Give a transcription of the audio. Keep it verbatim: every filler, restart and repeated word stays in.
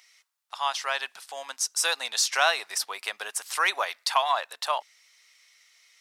The highest rated performance, certainly in Australia this weekend, but it's a three-way tie at the top.